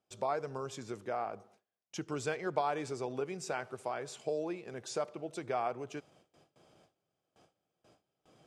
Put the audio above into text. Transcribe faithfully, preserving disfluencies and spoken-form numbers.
by the mercies of God, to present your bodies as a living sacrifice, holy and acceptable to God, which is